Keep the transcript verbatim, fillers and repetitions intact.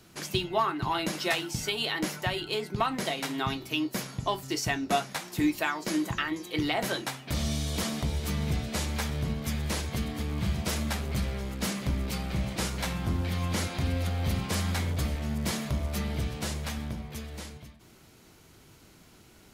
sixty-one, I'm J C and today is Monday the nineteenth of December two thousand eleven.